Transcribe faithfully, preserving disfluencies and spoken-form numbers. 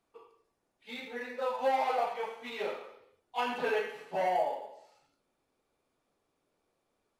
Keep hitting the wall of your fear until it falls.